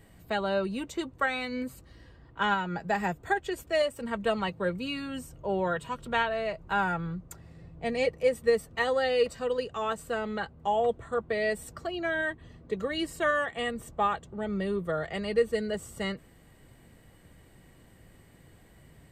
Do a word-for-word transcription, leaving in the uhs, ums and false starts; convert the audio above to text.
fellow YouTube friends um, that have purchased this and have done like reviews or talked about it. Um, and it is this L A Totally Awesome all-purpose cleaner, degreaser, and spot remover. And it is in the scent